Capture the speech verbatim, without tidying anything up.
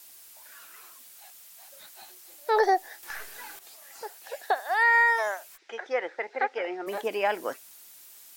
¿Qué quiere? Espera, espera que Benjamín quiere algo.